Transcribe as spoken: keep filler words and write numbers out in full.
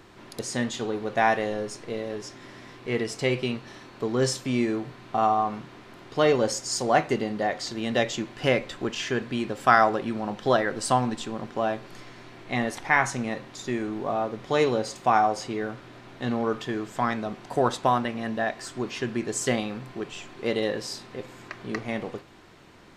essentially what that is, is it is taking the list view um, playlist selected index, so the index you picked, which should be the file that you want to play or the song that you want to play, and it's passing it to uh, the playlist files here in order to find the corresponding index, which should be the same, which it is if you handle the